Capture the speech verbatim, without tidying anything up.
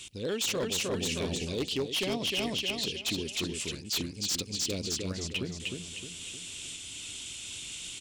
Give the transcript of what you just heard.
There's trouble for you now, Blake. You'll challenge, said two or three friends who instantly gathered around you.